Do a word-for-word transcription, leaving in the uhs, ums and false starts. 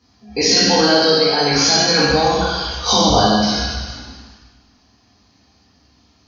es el poblado de Alexander von Humboldt.